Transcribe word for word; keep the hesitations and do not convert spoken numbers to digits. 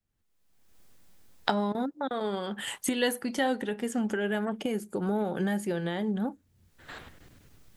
Oh, sí lo he escuchado, creo que es un programa que es como nacional, ¿no?